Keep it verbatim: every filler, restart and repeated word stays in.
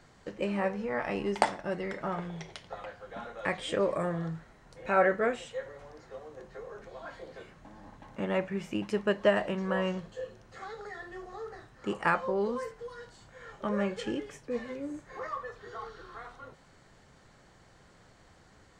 that they have here. I use my other um actual um powder brush, and I proceed to put that in my the apples on my cheeks right here.